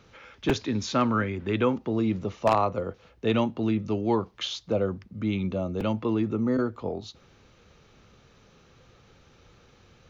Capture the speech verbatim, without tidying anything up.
Just in summary, they don't believe the Father. They don't believe the works that are being done. They don't believe the miracles.